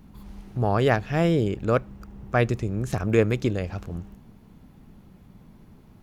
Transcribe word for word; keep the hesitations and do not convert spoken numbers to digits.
หมออยากให้ลดไปจนถึงสามเดือนไม่กินเลยครับผม